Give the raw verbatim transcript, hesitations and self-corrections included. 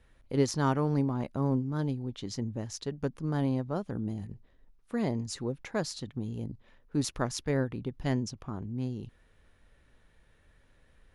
It is not only my own money which is invested, but the money of other men, friends who have trusted me and whose prosperity depends upon me.